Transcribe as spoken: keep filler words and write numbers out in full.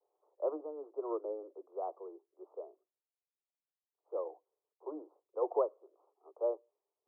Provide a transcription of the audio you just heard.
Everything is going to remain exactly the same. So, please, no questions, okay?